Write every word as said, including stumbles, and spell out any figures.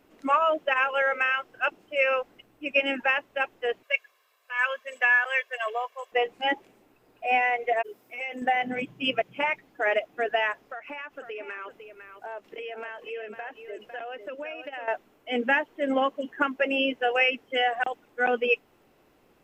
small dollar amounts up to, you can invest up to six thousand dollars in a local business and uh, and then receive a tax credit for that for half of the amount, the amount of the amount you invested. So it's a way to invest in local companies, a way to help grow the